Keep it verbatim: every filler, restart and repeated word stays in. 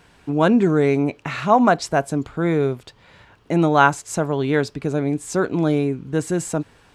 wondering how much that's improved in the last several years, because I mean, certainly this is some